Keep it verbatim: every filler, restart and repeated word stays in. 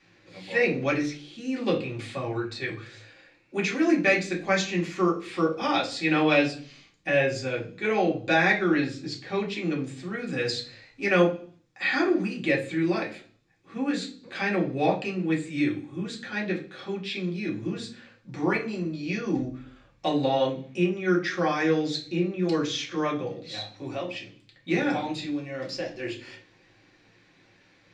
thing? What is he looking forward to? Which really begs the question for, for us, you know, as as uh, good old Bagger is, is coaching them through this, you know, how do we get through life? Who is kind of walking with you? Who's kind of coaching you? Who's bringing you along in your trials, in your struggles? Yeah, who helps you? Yeah. Who calms you when you're upset? There's